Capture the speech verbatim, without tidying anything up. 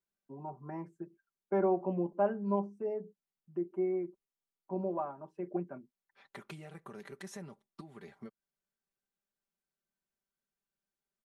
unos meses, pero como tal no sé de qué, cómo va, no sé, cuéntame. Creo que ya recordé, creo que es en octubre. Me-